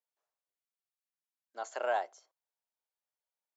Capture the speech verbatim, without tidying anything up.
насрать